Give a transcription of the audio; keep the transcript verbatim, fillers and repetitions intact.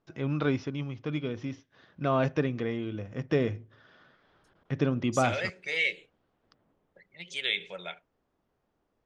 en un revisionismo histórico y decís, no, este era increíble, este, este era un tipazo. ¿Sabés qué? Me quiero ir por la